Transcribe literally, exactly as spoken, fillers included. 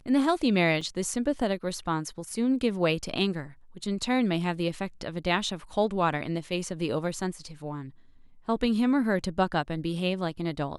In the healthy marriage, the sympathetic response will soon give way to anger, which in turn may have the effect of a dash of cold water in the face of the oversensitive one, helping him or her to buck up and behave like an adult.